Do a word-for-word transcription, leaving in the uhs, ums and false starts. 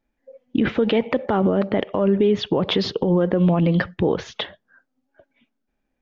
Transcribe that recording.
You forget the power that always watches over the Morning Post.